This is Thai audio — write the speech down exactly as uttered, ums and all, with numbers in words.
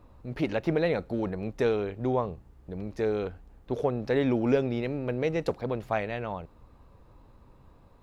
มึงผิดแล้วที่มาเล่นกับกูเดี๋ยวมึงเจอด้วงเดี๋ยวมึงเจอทุกคนจะได้รู้เรื่องนี้มันไม่ได้จบแค่บนไฟแน่นอน